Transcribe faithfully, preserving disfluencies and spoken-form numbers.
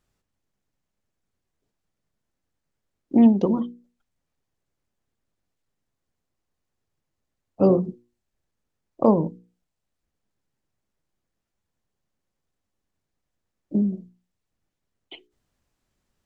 Ừ, đúng rồi. Ừ. Ừ. Ừ.